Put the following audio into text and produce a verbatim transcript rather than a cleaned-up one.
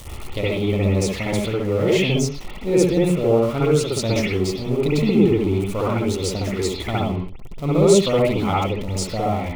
Yet even in its transfigurations, it has been for hundreds of centuries and will continue to be for hundreds of centuries to come, a most striking object in the sky.